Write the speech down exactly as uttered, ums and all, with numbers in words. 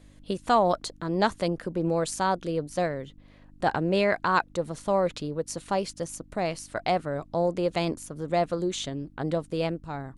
He thought, and nothing could be more sadly absurd, that a mere act of authority would suffice to suppress for ever all the events of the Revolution and of the Empire.